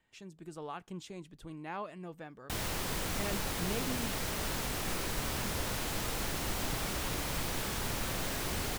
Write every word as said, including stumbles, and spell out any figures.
because a lot can change between now and November. And maybe